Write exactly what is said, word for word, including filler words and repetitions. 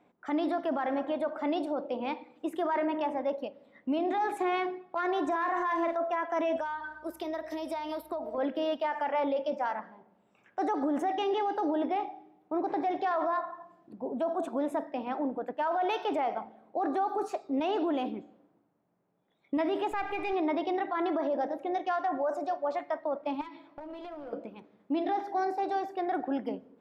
खनिजों के बारे में कि जो खनिज होते हैं इसके बारे में कैसे, देखिए मिनरल्स हैं, पानी जा रहा है तो क्या करेगा, उसके अंदर खनिज आएंगे, उसको घोल के ये क्या कर रहा है, लेके जा रहा है। तो जो घुल सकेंगे वो तो घुल गए, उनको तो जल क्या होगा, जो कुछ घुल सकते हैं उनको तो क्या होगा, लेके जाएगा। और जो कुछ नहीं घुले हैं नदी के साथ क्या जाएंगे, नदी के अंदर पानी बहेगा तो उसके अंदर क्या होता है, वो से जो पोषक तत्व होते हैं वो मिले हुए होते हैं। मिनरल्स कौन से, जो इसके अंदर घुल गए,